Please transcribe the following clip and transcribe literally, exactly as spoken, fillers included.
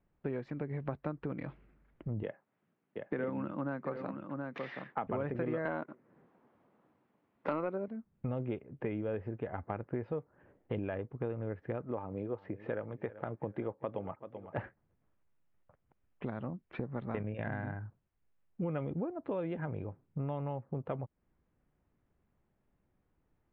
Pero yo siento que es bastante unido. Ya. ya Pero sí. una, una cosa, Pero una, una cosa. Aparte igual estaría... ¿Dale, dale, dale? No, que te iba a decir que aparte de eso, en la época de universidad, los amigos sinceramente están contigo para tomar, para tomar. Claro, sí es verdad. Tenía un amigo, bueno, todavía es amigo. No nos juntamos